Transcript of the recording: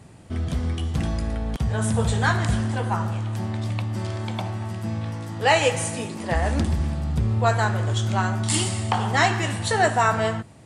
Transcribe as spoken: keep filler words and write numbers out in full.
Rozpoczynamy filtrowanie. Lejek z filtrem wkładamy do szklanki i najpierw przelewamy